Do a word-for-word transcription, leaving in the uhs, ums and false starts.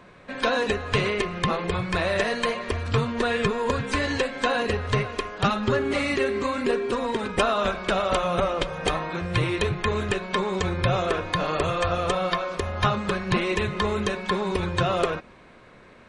करते हम मैले तुम उजल करते हम निर्गुण तू दाता हम निर्गुण तू दाता हम निर्गुण तू दाता।